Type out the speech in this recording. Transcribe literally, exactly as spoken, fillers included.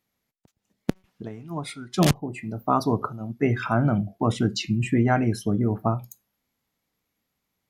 雷诺氏症候群的发作可能被寒冷或是情绪压力所诱发。